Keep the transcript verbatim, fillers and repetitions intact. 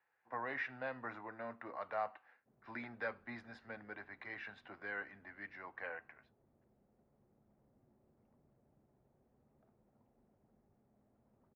Operation members were known to adopt cleaned-up businessman modifications to their individual characters.